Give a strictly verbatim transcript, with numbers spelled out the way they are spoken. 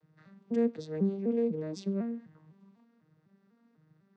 Позвони Юлия Игнатьева.